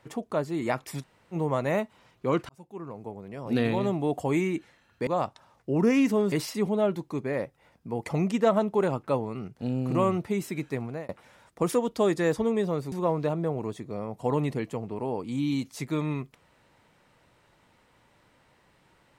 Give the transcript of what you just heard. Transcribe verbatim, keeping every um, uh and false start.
초까지 약 두 정도 만에 열다섯 골을 넣은 거거든요. 네. 이거는 뭐 거의 메가 오레이 선수, 메시, 호날두급의 뭐 경기당 한 골에 가까운 음. 그런 페이스이기 때문에 벌써부터 이제 손흥민 선수 가운데 한 명으로 지금 거론이 될 정도로 이 지금